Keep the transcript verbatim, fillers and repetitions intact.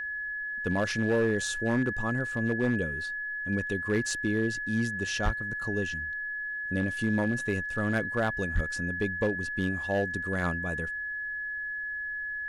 The Martian warriors swarmed upon her from the windows, and with their great spears eased the shock of the collision, and in a few moments they had thrown out grappling hooks and the big boat was being hauled to ground by their